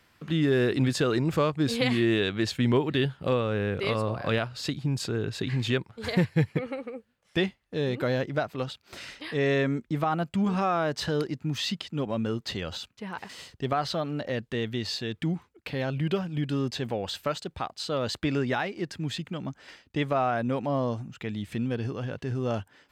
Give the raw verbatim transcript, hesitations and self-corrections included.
blive uh, inviteret indenfor, hvis, yeah. vi, uh, hvis vi må det, og, uh, det og, og ja, se hendes, uh, se hendes hjem. Yeah. Det øh, gør jeg i hvert fald også. Øhm, Ivana, du har taget et musiknummer med til os. Det har jeg. Det var sådan, at øh, hvis øh, du, kære lytter, lyttede til vores første part, så spillede jeg et musiknummer. Det var nummeret, nu skal jeg lige finde, hvad det hedder her, det hedder